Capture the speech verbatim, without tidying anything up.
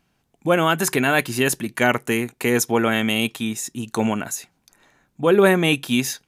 Bueno, antes que nada quisiera explicarte qué es Vuelo M X y cómo nace. Vuelo M X